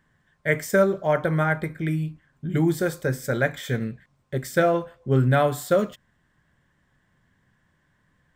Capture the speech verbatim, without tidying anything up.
Excel automatically loses the selection. Excel will now search